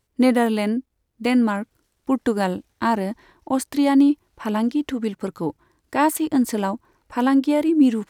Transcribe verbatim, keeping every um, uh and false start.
Netherland, Denmark, पुर्तगाल आरो अस्ट्रियानि फालांगि थुबिलफोरखौ गासै ओनसोलाव फालांगियारि मिरु